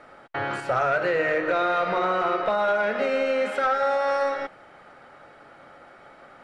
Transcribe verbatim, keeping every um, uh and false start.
सारे गा मा पा नी सा